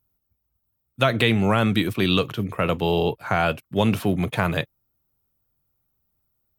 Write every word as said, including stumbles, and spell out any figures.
that game ran beautifully, looked incredible, had wonderful mechanics.